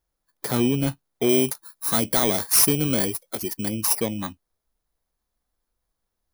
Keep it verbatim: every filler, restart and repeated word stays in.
Kahuna, old Haidala soon emerged as its main strongman.